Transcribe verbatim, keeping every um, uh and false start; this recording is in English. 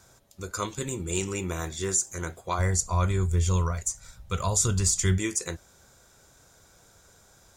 The company mainly manages and acquires audiovisual rights, but also distributes and